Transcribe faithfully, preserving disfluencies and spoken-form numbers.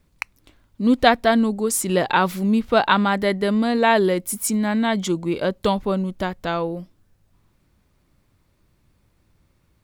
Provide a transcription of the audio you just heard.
Nutata nogo si le avumi ƒe amadede me la le titina na dzogoe etɔ̃ ƒe nutatawo.